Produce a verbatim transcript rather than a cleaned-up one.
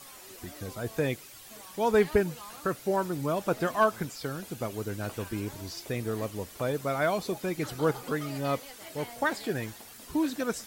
because I think, well, they've been performing well, but there are concerns about whether or not they'll be able to sustain their level of play. But I also think it's worth bringing up, well, questioning who's going to